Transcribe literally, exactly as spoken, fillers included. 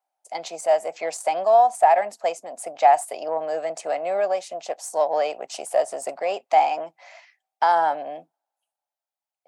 And she says, if you're single, Saturn's placement suggests that you will move into a new relationship slowly, which she says is a great thing. Um,